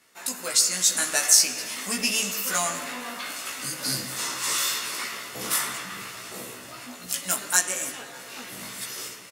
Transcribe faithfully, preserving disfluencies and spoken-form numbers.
Two questions and that's it. We begin from... No, at the end.